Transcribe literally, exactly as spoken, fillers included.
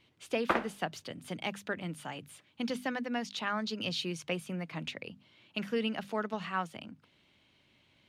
Stay for the substance and expert insights into some of the most challenging issues facing the country, including affordable housing.